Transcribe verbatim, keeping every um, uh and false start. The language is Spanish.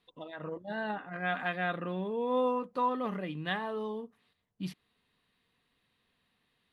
Agarró, la- aga- agarró todos los reinados